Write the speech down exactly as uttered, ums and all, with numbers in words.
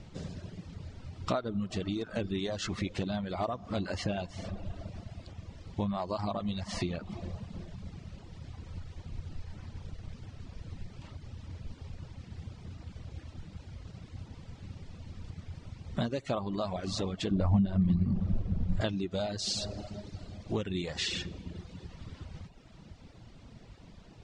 قال ابن جرير: الرياش في كلام العرب الأثاث وما ظهر من الثياب. ما ذكره الله عز وجل هنا من اللباس والرياش